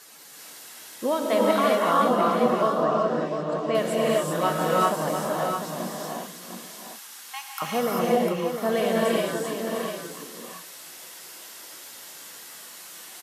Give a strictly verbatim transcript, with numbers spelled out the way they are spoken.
Luonteemme aikaa mukaan helpottui, mutta perseemme lakki arvoista. Pekka Helenius ja Leena Siemen.